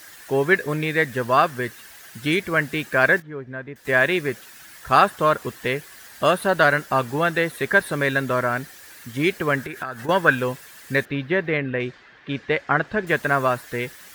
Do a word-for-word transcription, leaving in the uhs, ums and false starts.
Covid ਉੱਨੀ ਦੇ ਜਵਾਬ ਵਿੱਚ ਜੀ ਟਵੰਟੀ ਕਾਰਜ ਯੋਜਨਾ ਦੀ ਤਿਆਰੀ ਵਿੱਚ ਖਾਸ ਤੌਰ ਉੱਤੇ ਅਸਾਧਾਰਣ ਆਗੂਆਂ ਦੇ ਸਿਖਰ ਸੰਮੇਲਨ ਦੌਰਾਨ ਜੀ ਟਵੰਟੀ ਆਗੂਆਂ ਵੱਲੋਂ ਨਤੀਜੇ ਦੇਣ ਲਈ ਕੀਤੇ ਅਣਥੱਕ ਯਤਨਾਂ ਵਾਸਤੇ